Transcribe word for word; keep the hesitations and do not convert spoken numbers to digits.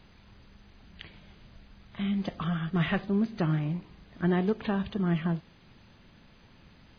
And uh, my husband was dying, and I looked after my husband.